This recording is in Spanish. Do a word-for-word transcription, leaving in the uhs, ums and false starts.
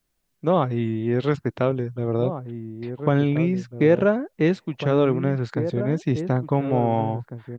No, y es respetable, la verdad. No, y es Juan respetable, Luis la verdad. Guerra, he escuchado Juan algunas de Luis sus Guerra, canciones y he están escuchado algunas de como, sus canciones